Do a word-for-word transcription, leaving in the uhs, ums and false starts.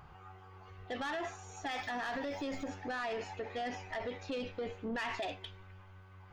The following set of abilities describes the player's aptitude with magic.